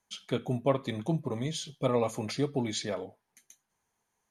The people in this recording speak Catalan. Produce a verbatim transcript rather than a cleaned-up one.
que comportin compromís per a la funció policial.